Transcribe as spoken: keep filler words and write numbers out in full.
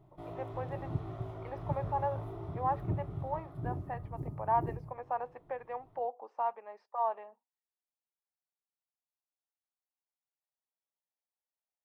E depois eles, eles começaram a, eu acho que depois da sétima temporada eles começaram a se perder um pouco, sabe, na história.